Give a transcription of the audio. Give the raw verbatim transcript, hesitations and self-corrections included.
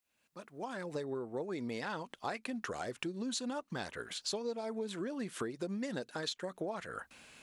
But while they were rowing me out, I contrived to loosen up matters so that I was really free the minute I struck water.